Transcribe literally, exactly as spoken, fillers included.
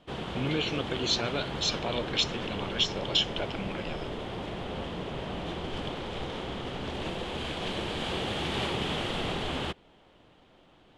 Només una pallissada separa el castell de la resta de la ciutat emmurallada.